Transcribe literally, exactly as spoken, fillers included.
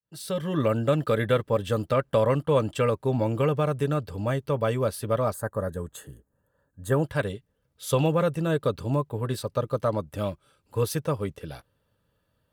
ଭୁବନେଶ୍ୱରରୁ London corridor ପର୍ଯ୍ୟନ୍ତ Toronto ଅଞ୍ଚଳକୁ ମଙ୍ଗଳବାର ଦିନ ଧୂମାୟିତ ବାୟୁ ଆସିବାର ଆଶା କରାଯାଉଛି, ଯେଉଁଠାରେ ସୋମବାର ଦିନ ଏକ ଧୂମକୁହୁଡି ସତର୍କତା ମଧ୍ୟ ଘୋଷିତ ହୋଇଥିଲା।